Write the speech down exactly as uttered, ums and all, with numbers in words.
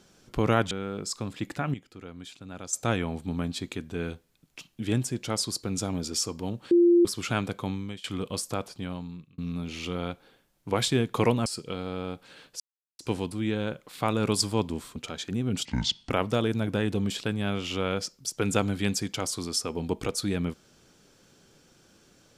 poradzić z konfliktami, które myślę narastają w momencie, kiedy więcej czasu spędzamy ze sobą. Słyszałem taką myśl ostatnio, że właśnie korona spowoduje falę rozwodów w czasie. Nie wiem, czy to jest prawda, ale jednak daje do myślenia, że spędzamy więcej czasu ze sobą, bo pracujemy.